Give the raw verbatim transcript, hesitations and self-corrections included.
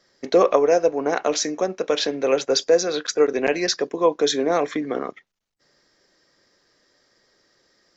El progenitor haurà d'abonar el cinquanta per cent de les despeses extraordinàries que puga ocasionar el fill menor.